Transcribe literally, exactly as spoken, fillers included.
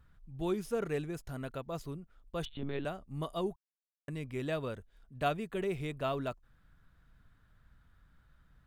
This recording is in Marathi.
बोईसर रेल्वे स्थानकापासून पश्चिमेला मऔ ने गेल्यावर डावीकडे हे गाव लागते.